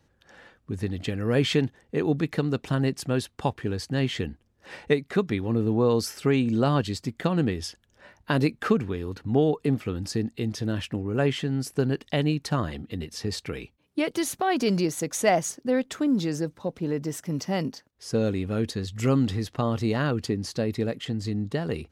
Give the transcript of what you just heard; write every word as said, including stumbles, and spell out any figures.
Within a generation, it will become the planet's most populous nation. It could be one of the world's three largest economies, and it could wield more influence in international relations than at any time in its history. Yet despite India's success, there are twinges of popular discontent. Surly voters drummed his party out in state elections in Delhi.